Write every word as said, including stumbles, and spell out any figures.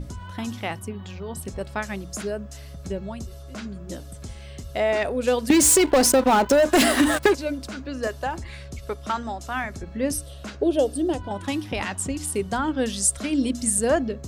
train créatif du jour, c'était de faire un épisode de moins d'une minute. Euh, aujourd'hui, c'est pas ça pantoute. J'ai un petit peu plus de temps. Je peux prendre mon temps un peu plus. Aujourd'hui, ma contrainte créative, c'est d'enregistrer l'épisode